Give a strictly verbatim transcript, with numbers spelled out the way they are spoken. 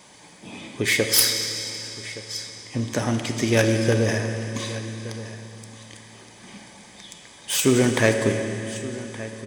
कोई शख्स इम्तहान की तैयारी कर रहा है, स्टूडेंट है कोई